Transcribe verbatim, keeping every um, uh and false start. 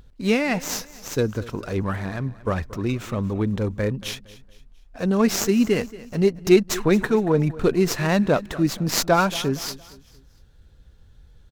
"Yes," said little Abraham brightly from the window bench, "and I seed it, and it did twinkle when he put his hand up to his moustaches."